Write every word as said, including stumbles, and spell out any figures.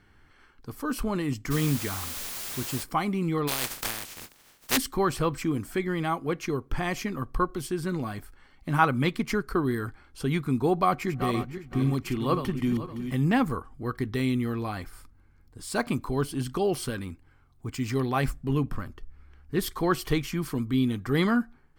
The first one is Dream Job, which is finding your life passion. This course helps you in figuring out what your passion or purpose is in life and how to make it your career so you can go about your day doing what you love to do and never work a day in your life. The second course is Goal Setting, which is your life blueprint. This course takes you from being a dreamer